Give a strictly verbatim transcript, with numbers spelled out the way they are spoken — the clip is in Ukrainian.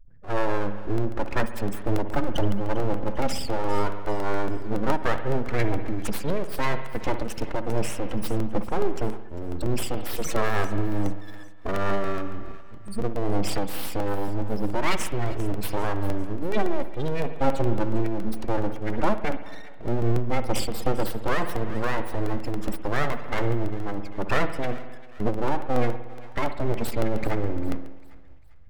У подкасті «Стендап-ком» там говорили про те, що Європа і Україна в тому числі це така трошки пропозиція працівників комітів, тому що все вони зробили щось недозаборачне і висуванням війни, і потім вони вистроїли в Європі. І бачите, що вся ця ситуація відбувається на кінофестивалях, країни, навіть плакатів, в Європі, та в тому числі в Україні.